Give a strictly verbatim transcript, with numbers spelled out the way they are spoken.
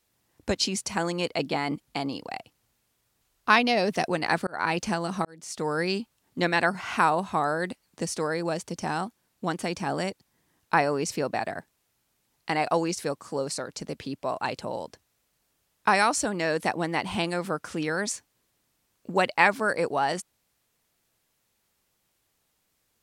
but she's telling it again anyway. I know that whenever I tell a hard story, no matter how hard the story was to tell, once I tell it, I always feel better. And I always feel closer to the people I told. I also know that when that hangover clears, whatever it was,